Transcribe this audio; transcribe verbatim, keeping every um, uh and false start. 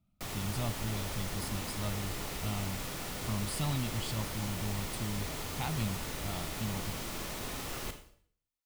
things up, really take this next level, um, from selling it yourself door to door to having, uh, you know,